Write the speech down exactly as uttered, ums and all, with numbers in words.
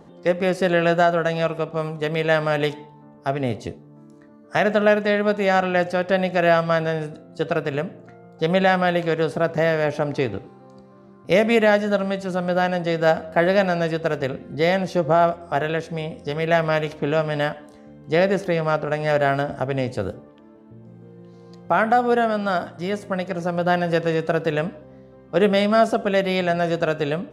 K P S C ലളിത തുടങ്ങിയവർക്കൊപ്പം ജമീല മാലിക് അഭിനയിച്ചു. ആയിരത്തി തൊള്ളായിരത്തി എഴുപത്തി ആറിലെ ചോറ്റാനിക്കര അമ്മ എന്ന ചിത്രത്തിലും ജമീല മാലിക് ഒരു ശ്രദ്ധേയ വേഷം ചെയ്തു. എ ബി രാജ് നിർമ്മിച്ച് സംവിധാനം ചെയ്ത കഴുകൻ എന്ന ചിത്രത്തിൽ ജയൻ, ശുഭ, വരലക്ഷ്മി, ജമീല മാലിക്, ഫിലോമിന, ജഗതി ശ്രീകുമാർ തുടങ്ങിയവരാണ് അഭിനയിച്ചത്. പാണ്ഡാപുരം എന്ന ജി എസ് പണിക്കർ സംവിധാനം ചെയ്ത ചിത്രത്തിലും ഒരു മെയ് മാസ പുലരിയിൽ എന്ന ചിത്രത്തിലും